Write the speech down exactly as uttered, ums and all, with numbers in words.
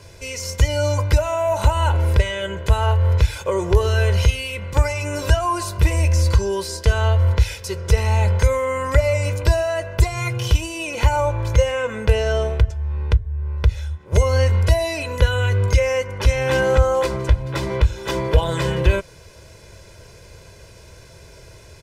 He still go huff and puff, or would he bring those pigs cool stuff to decorate the deck he helped them build? Would they not get killed? Wonder